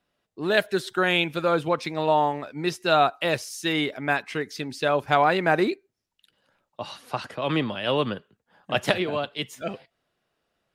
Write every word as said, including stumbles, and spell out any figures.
left of screen, for those watching along, Mister S C Matrix himself. How are you, Matty? Oh, fuck. I'm in my element. I tell you what, it's